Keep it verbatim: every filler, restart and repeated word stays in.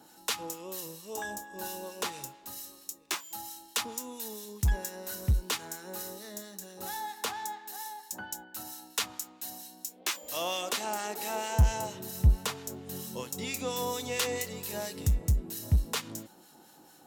Oh, oh, oh, yeah. Ooh, nah, nah. Oh, kaka, oh, digo nye digage.